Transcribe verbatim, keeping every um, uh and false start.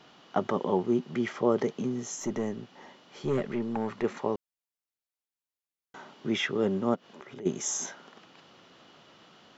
About a week before the incident, he had removed the false which were not placed.